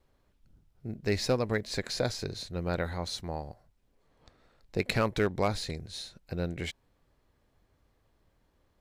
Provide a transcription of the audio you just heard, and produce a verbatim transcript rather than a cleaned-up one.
They celebrate successes, no matter how small. They count their blessings and understand